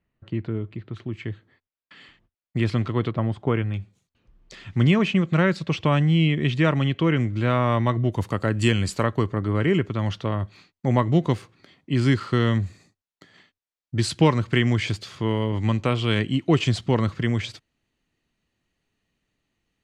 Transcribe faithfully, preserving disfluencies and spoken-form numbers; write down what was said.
каких-то, каких-то случаях, если он какой-то там ускоренный. Мне очень вот нравится то, что они эйч ди ар-мониторинг для макбуков как отдельной строкой проговорили, потому что у макбуков из их э, бесспорных преимуществ в монтаже и очень спорных преимуществ